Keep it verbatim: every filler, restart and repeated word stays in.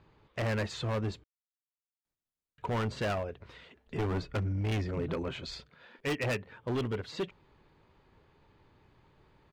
and I saw this corn salad. It was amazingly delicious. It had a little bit of citrus